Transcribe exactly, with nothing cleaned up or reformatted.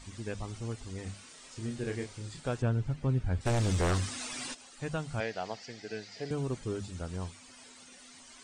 이십일 방송을 통해 주민들에게 공지까지 하는 사건이 발생했는데요. 해당 가해 남학생들은 세 명으로 보여진다며